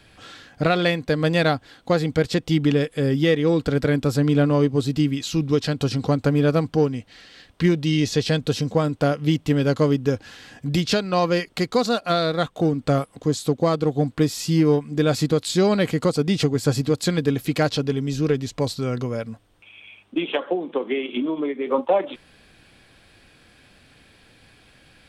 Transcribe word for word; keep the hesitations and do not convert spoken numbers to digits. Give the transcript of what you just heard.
rallenta in maniera quasi impercettibile. Eh, ieri oltre trentaseimila nuovi positivi su duecentocinquantamila tamponi, più di seicentocinquanta vittime da covid diciannove. Che cosa eh, racconta questo quadro complessivo della situazione? Che cosa dice questa situazione dell'efficacia delle misure disposte dal governo? Dice appunto che i numeri dei contagi